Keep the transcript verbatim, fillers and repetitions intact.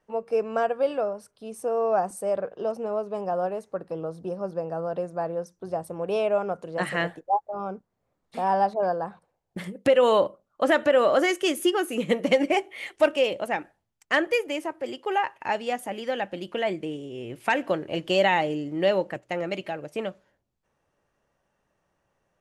Como que Marvel los quiso hacer los nuevos Vengadores porque los viejos Vengadores varios pues ya se murieron, otros ya se Ajá. retiraron, shalala, shalala. Pero, o sea, pero, o sea, es que sigo sin entender, porque, o sea, antes de esa película había salido la película, el de Falcon, el que era el nuevo Capitán América, algo así, ¿no?